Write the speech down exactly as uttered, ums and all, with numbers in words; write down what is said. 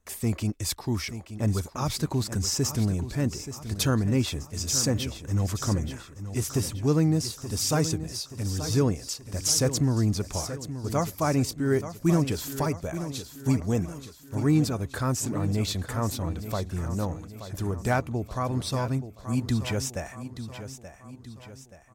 Thinking is crucial, Thinking and with crucial. obstacles and consistently with obstacles impending, determination is essential in overcoming them. It's this willingness, decisiveness, and resilience that sets Marines apart. With our fighting spirit, we don't just fight battles, we win them. Marines are the constant our nation counts on to fight the unknown, and through adaptable problem solving, we do just that.